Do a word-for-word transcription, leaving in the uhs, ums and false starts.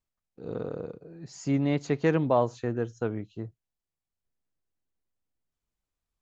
Ee, sineye çekerim bazı şeyleri tabii ki.